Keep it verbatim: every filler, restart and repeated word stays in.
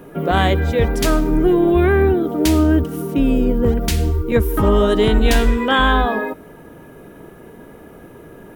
Bite your tongue, the world would feel it. Your foot in your mouth,